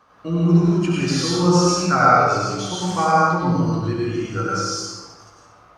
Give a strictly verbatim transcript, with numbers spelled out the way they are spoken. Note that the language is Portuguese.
Um grupo de pessoas sentadas em um sofá tomando bebidas.